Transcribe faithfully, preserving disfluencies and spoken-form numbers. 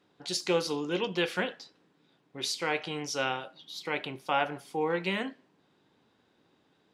It just goes a little different. We're striking's, uh, striking five and four again.